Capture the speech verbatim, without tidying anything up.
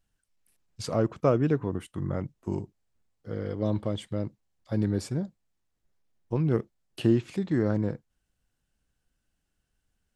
Mesela Aykut abiyle konuştum ben bu e, One Punch Man animesini. Onun diyor keyifli diyor hani